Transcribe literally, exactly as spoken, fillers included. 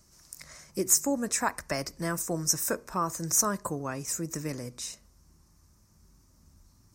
Its former track bed now forms a footpath and cycleway through the village.